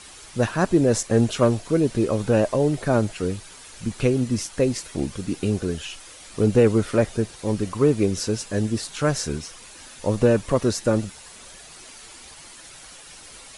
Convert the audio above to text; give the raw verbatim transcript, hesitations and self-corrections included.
The happiness and tranquility of their own country became distasteful to the English when they reflected on the grievances and distresses of their Protestant